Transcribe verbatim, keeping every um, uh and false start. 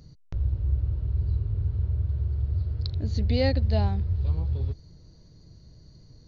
сбер да